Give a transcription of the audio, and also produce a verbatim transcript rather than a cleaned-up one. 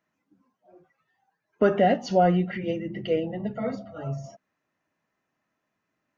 But that's why you created the game in the first place.